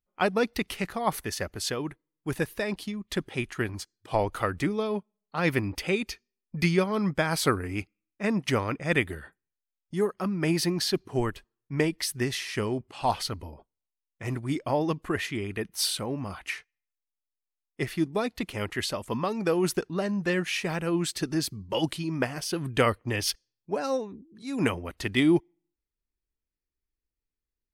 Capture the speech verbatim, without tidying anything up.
I'd like to kick off this episode with a thank you to patrons Paul Cardulo, Ivan Tate, Dion Bassery, and John Ediger. Your amazing support makes this show possible, and we all appreciate it so much. If you'd like to count yourself among those that lend their shadows to this bulky mass of darkness, well, you know what to do.